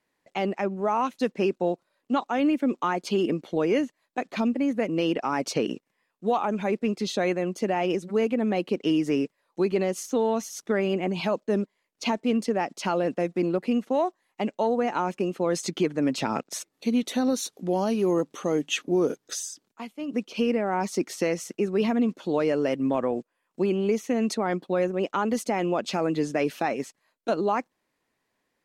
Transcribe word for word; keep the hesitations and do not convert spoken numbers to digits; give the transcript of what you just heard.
and a raft of people, not only from I T employers, but companies that need I T. What I'm hoping to show them today is we're going to make it easy. We're going to source, screen, and help them tap into that talent they've been looking for, and all we're asking for is to give them a chance. Can you tell us why your approach works? I think the key to our success is we have an employer-led model. We listen to our employers, we understand what challenges they face. But like